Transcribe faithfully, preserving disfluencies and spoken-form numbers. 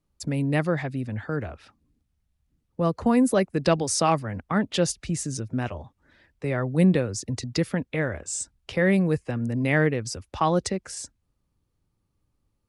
may never have even heard of. Well, coins like the double sovereign aren't just pieces of metal. They are windows into different eras, carrying with them the narratives of politics,